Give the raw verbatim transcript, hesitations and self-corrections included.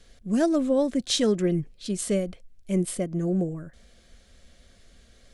"Well, of all the children," she said, and said no more.